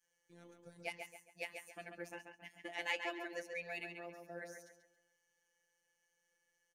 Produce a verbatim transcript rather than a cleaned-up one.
Yes, yes, one hundred percent. And I come from the screenwriting world first.